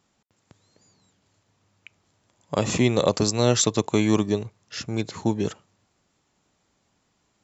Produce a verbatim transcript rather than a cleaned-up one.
афина а ты знаешь что такое юрген шмидхубер